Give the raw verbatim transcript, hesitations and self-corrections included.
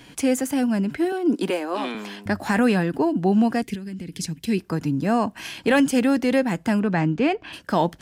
에서 사용하는 표현이래요. 음. 그러니까 괄호 열고 뭐뭐가 들어간다 이렇게 적혀 있거든요. 이런 재료들을 바탕으로 만든 그 업